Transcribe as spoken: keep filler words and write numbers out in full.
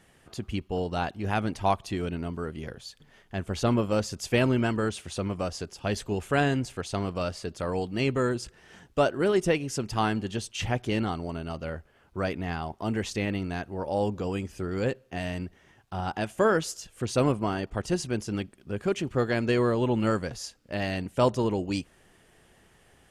to people that you haven't talked to in a number of years. And for some of us, it's family members. For some of us, it's high school friends. For some of us, it's our old neighbors. But really taking some time to just check in on one another right now, understanding that we're all going through it. And uh, at first, for some of my participants in the, the coaching program, they were a little nervous and felt a little weak.